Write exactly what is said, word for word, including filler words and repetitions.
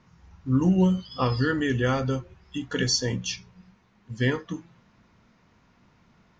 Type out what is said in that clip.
Lua avermelhada e crescente, vento